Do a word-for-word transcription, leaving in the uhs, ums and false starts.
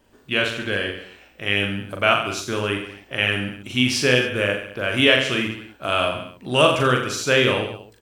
yesterday and about this filly, and he said that uh, he actually uh, loved her at the sale